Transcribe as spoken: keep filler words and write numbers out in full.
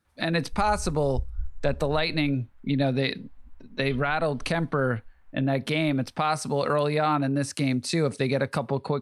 and it's possible that the Lightning, you know, they they rattled Kemper in that game. It's possible early on in this game too, if they get a couple quick